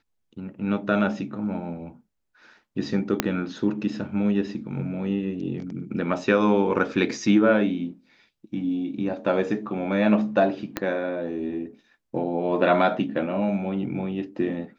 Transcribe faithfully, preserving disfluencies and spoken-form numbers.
y, y no tan así como yo siento que en el sur quizás muy así como muy demasiado reflexiva y, y, y hasta a veces como media nostálgica, eh, o dramática, ¿no? Muy, muy este,